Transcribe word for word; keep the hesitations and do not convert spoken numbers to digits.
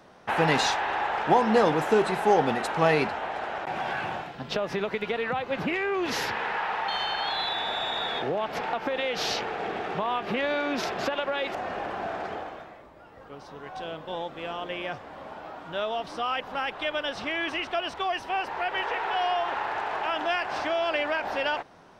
Finish one nil with thirty-four minutes played. And Chelsea looking to get it right with Hughes. What a finish. Mark Hughes celebrates. Goes to the return ball. Bialy, uh, no offside flag given as Hughes. He's going to score his first Premiership goal, and that surely wraps it up.